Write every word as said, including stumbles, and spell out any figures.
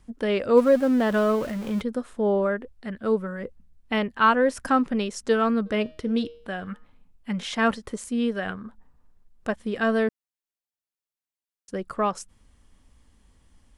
They over the meadow and into the ford and over it, and Otter's company stood on the bank to meet them, and shouted to see them. But the others, they crossed.